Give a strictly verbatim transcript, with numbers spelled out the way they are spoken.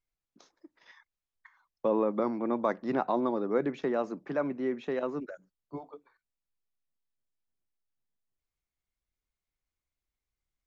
Vallahi ben bunu bak yine anlamadım. Böyle bir şey yazdım. Plami diye bir şey yazdım da. Google.